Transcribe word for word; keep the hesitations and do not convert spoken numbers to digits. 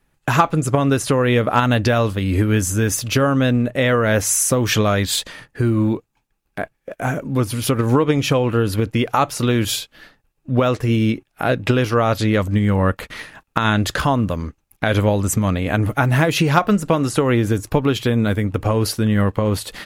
happens upon the story of Anna Delvey, who is this German heiress socialite who uh, was sort of rubbing shoulders with the absolute wealthy uh, glitterati of New York and conned them out of all this money. And and how she happens upon the story is it's published in, I think, the Post, the New York Post,